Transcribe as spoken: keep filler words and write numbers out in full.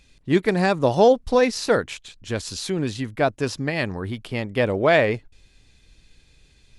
You can have the whole place searched just as soon as you've got this man where he can't get away.